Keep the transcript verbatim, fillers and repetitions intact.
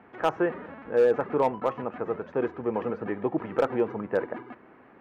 kasy, za którą właśnie na przykład za te cztery stówy możemy sobie dokupić brakującą literkę.